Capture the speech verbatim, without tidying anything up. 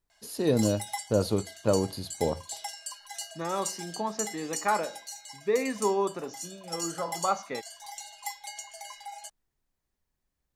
ser, né? Para outros esportes. Não, sim, com certeza. Cara, vez ou outra, assim, eu jogo basquete.